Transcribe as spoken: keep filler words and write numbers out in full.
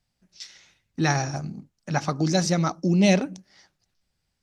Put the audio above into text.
La, la facultad se llama UNER,